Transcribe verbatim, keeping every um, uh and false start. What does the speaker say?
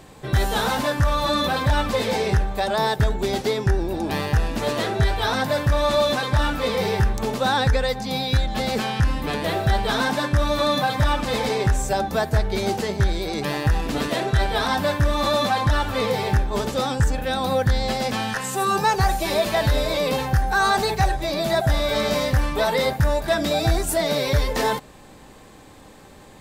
Medana ko magande karada wedemu Medana ko magande ubagaraji Medana ko magande sabata kete Medana ko magande oton sirone sumanar ke gale ani kalbi nabe bare tu kamise